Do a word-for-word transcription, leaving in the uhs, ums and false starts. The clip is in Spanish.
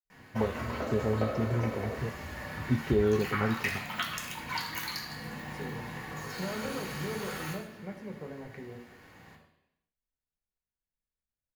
Bueno, pero no entiendo ni cómo que. Y qué debería tomar y qué no. Sí. No, yo, lo- yo lo- el máximo problema que yo